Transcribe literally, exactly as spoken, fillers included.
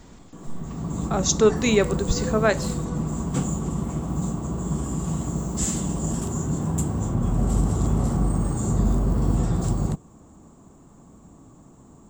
А что ты? Я буду психовать.